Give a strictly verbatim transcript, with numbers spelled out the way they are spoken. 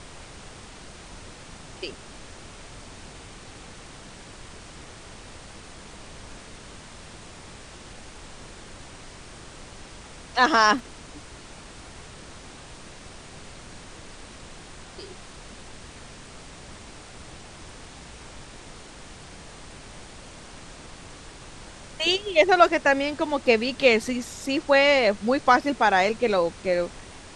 Sí. Ajá. Sí. Sí, eso es lo que también como que vi que sí, sí fue muy fácil para él que lo que